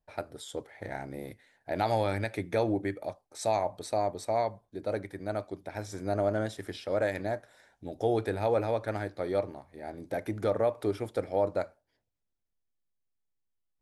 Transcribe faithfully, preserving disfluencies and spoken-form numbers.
لحد الصبح يعني. اي نعم، هو هناك الجو بيبقى صعب صعب صعب لدرجة ان انا كنت حاسس ان انا وانا ماشي في الشوارع هناك من قوة الهوا، الهوا كان هيطيرنا. يعني انت اكيد جربت وشفت الحوار ده.